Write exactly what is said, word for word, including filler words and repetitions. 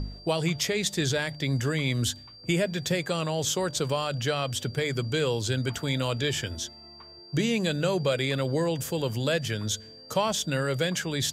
While he chased his acting dreams, he had to take on all sorts of odd jobs to pay the bills in between auditions. Being a nobody in a world full of legends, Costner eventually